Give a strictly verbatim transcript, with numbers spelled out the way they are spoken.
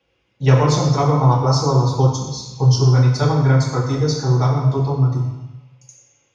Llavors entràvem a la plaça de les Botxes, on s'organitzaven grans partides que duraven tot el matí.